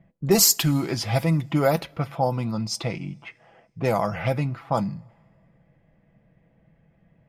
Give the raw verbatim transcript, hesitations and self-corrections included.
This too is having duet performing on stage. They are having fun.